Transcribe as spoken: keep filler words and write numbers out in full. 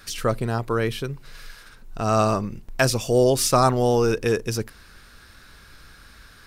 trucking operation. Um, as a whole, Sonwell is a